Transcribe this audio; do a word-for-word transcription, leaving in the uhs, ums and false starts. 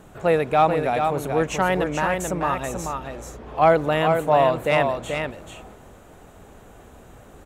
Play the Goblin Guy because we're trying to maximize our landfall damage.